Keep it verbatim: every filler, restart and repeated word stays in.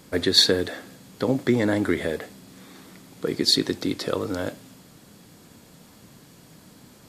I just said, don't be an angry head. But you can see the detail in that.